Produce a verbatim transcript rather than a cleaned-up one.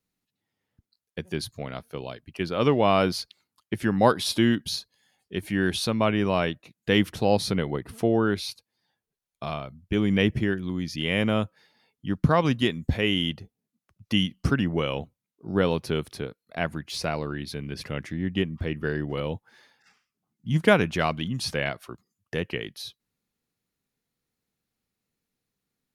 at this point, I feel like. Because otherwise, if you're Mark Stoops, if you're somebody like Dave Clawson at Wake Forest, uh, Billy Napier at Louisiana, you're probably getting paid de- pretty well relative to average salaries in this country. You're getting paid very well. You've got a job that you can stay at for decades.